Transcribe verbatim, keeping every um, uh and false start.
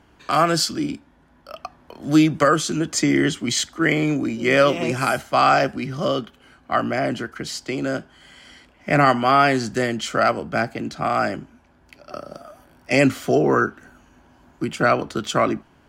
honestly, we burst into tears. We screamed, we yelled, yes. we high-fived, we hugged our manager, Christina. And our minds then traveled back in time uh, and forward. We traveled to Charlie